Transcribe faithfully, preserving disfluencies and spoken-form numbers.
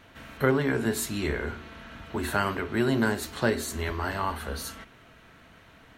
Earlier this year, we found a really nice place near my office.